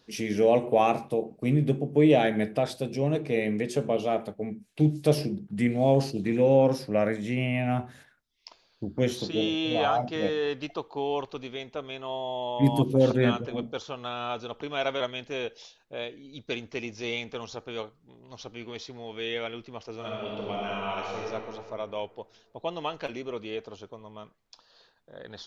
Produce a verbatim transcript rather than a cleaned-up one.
deciso al quarto, quindi dopo poi hai metà stagione che è invece basata con, tutta su, di nuovo su di loro, sulla regina, su questo, quello, Sì, quell'altro. anche Dito Corto diventa meno Vito Corri affascinante come personaggio. No, prima era veramente eh, iperintelligente, non sapeva, non sapevi come si muoveva. L'ultima stagione è molto banale, sai già cosa farà dopo. Ma quando manca il libro dietro, secondo me, eh, ne